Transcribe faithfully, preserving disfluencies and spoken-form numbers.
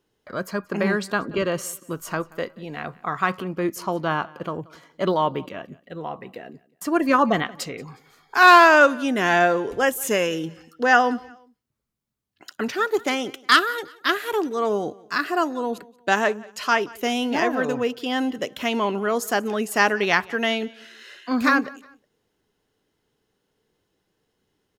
Let's hope the Mhm. bears don't get us. Let's hope that, you know, our hiking boots hold up. It'll it'll all be good. It'll all be good. So what have y'all been up to? Oh, you know, let's see. Well, I'm trying to think. I I had a little I had a little bug type thing over the Oh. weekend that came on real suddenly Saturday afternoon. Mhm. Kind